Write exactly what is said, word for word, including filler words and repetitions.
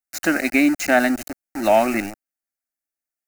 Webster again challenged Laughlin.